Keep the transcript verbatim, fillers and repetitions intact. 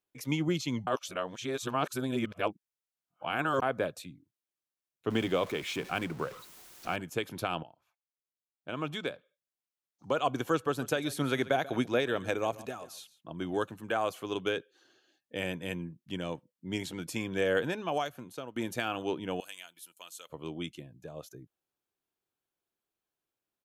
makes me reaching marks that I when she has some rocks, I think they get well, I arrived that to you for me to go, okay, shit, I need a break. I need to take some time off. And I'm going to do that. But I'll be the first person to tell you as soon as I get back, a week later, I'm headed off to Dallas. I'll be working from Dallas for a little bit and, and you know, meeting some of the team there. And then my wife and son will be in town and we'll, you know, we'll hang out and do some fun stuff over the weekend, Dallas State.